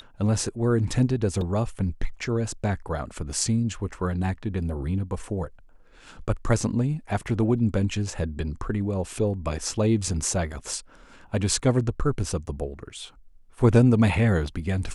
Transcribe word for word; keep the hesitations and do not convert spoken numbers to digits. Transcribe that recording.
unless it were intended as a rough and picturesque background for the scenes which were enacted in the arena before it. But presently, after the wooden benches had been pretty well filled by slaves and Sagoths, I discovered the purpose of the boulders, for then the Mahars began to